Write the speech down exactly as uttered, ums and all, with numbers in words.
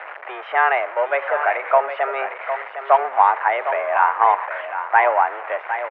而且呢，无要搁甲你讲啥物中华台北啦吼，台湾的。